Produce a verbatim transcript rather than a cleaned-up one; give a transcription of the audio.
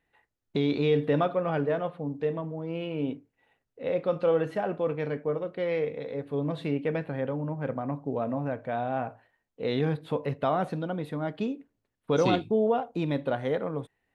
Y, y el tema con los aldeanos fue un tema muy eh, controversial porque recuerdo que eh, fue unos C D que me trajeron unos hermanos cubanos de acá. Ellos esto- estaban haciendo una misión aquí, fueron a Sí, Cuba y me trajeron los.